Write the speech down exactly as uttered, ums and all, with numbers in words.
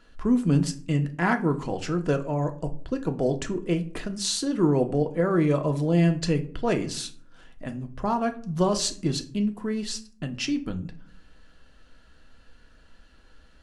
improvements in agriculture that are applicable to a considerable area of land take place, and the product thus is increased and cheapened.